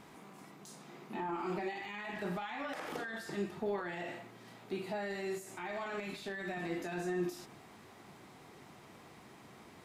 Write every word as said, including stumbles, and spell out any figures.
Now I'm going to add the violet first and pour it because I want to make sure that it doesn't